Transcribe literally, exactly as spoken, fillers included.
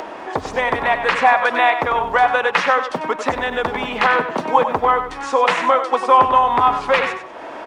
Standing at the tabernacle, rather the church, pretending to be hurt, wouldn't work, so a smirk was all on my face.